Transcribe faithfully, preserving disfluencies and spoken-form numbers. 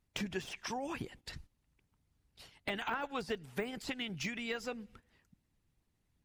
to destroy it. And I was advancing in Judaism